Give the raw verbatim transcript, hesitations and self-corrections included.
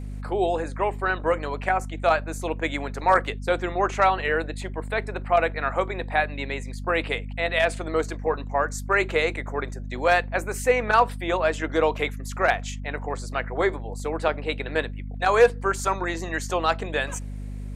Cool, his girlfriend Brooke Nowakowski thought this little piggy went to market. So through more trial and error, the two perfected the product and are hoping to patent the amazing spray cake. And as for the most important part, spray cake, according to the duet, has the same mouthfeel as your good old cake from scratch. And of course it's microwavable, so we're talking cake in a minute, people. Now if, for some reason, you're still not convinced,